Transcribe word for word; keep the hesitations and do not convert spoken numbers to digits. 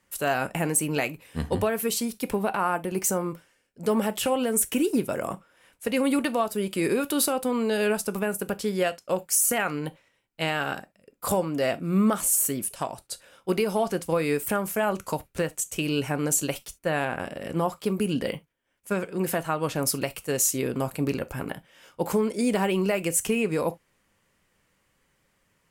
hennes inlägg. Mm-hmm. Och bara för att kika på vad är det liksom de här trollen skriver då. För det hon gjorde var att hon gick ju ut och sa att hon röstade på Vänsterpartiet. Och sen eh, kom det massivt hat. Och det hatet var ju framförallt kopplat till hennes läckta nakenbilder. För ungefär ett halvår sedan så läcktes ju nakenbilder på henne. Och hon i det här inlägget skrev ju och